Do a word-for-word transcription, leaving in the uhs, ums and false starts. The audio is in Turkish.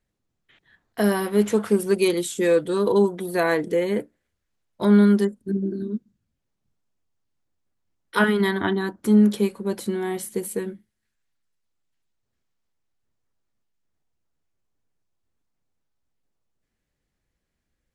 Ee, ve çok hızlı gelişiyordu. O güzeldi. Onun dışında aynen Alaaddin Keykubat Üniversitesi.